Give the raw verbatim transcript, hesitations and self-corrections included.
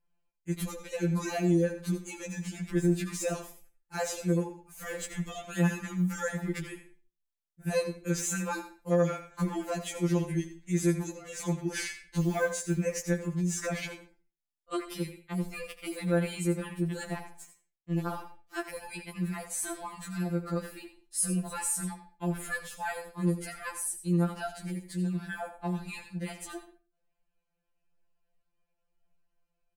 It took me a good idea to immediately present yourself. As you know, French people handle very quickly. Then a ça va or a comment vas-tu aujourd'hui is a good mise en bouche towards the next step of the discussion. Okay, I think everybody is able to do that. Now, how can we invite someone to have a coffee, some croissant, or French wine on the terrace in order to get to know her or him better?